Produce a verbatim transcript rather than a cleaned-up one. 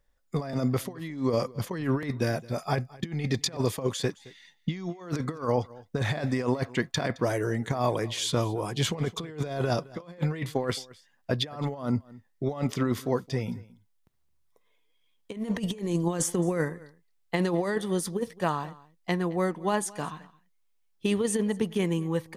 Lana, before you uh, before you read that, uh, I do need to tell the folks that you were the girl that had the electric typewriter in college. So I uh, just want to clear that up. Go ahead and read for us uh, John one, one through fourteen. In the beginning was the Word, and the Word was with God, and the Word was God. He was in the beginning with